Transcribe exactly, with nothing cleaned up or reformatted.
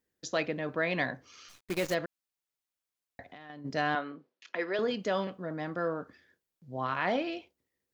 just like a no-brainer because every and um, I really don't remember why